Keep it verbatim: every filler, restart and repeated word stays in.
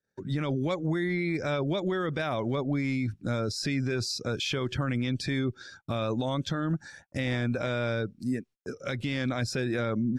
you know, what we uh, what we're about, what we uh, see this uh, show turning into uh, long term. And uh, again, I said um,